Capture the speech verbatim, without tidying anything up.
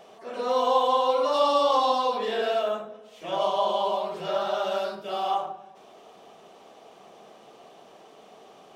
Królowie, książęta.